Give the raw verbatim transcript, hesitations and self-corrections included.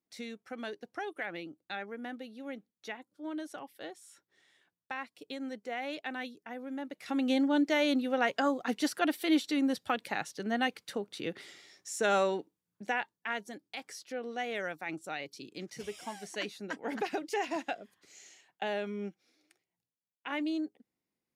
to promote the programming. I remember you were in Jack Warner's office back in the day. And I, I remember coming in one day and you were like, oh, I've just got to finish doing this podcast and then I could talk to you. So that adds an extra layer of anxiety into the conversation that we're about to have. Um, I mean,